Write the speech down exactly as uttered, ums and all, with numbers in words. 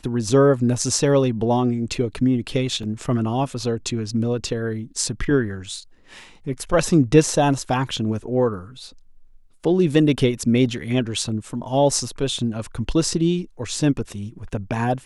the reserve necessarily belonging to a communication from an officer to his military superiors, expressing dissatisfaction with orders, fully vindicates Major Anderson from all suspicion of complicity or sympathy with the bad